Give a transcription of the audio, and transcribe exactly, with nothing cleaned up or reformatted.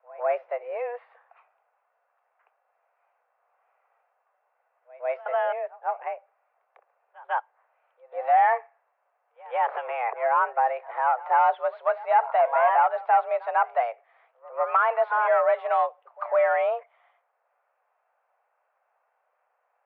Wasted youth. Wasted Hello. youth. Oh, hey. What's up? You there? Yes, I'm here. You're on, buddy. Tell, tell us what's what's the update, man. Al just tells me it's an update. Remind us of your original query.